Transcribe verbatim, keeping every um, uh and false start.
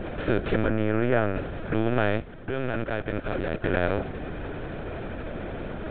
สืบเขมณีหรือยังรู้ไหมเรื่องนั้นกลายเป็นข่าวใหญ่ไปแล้ว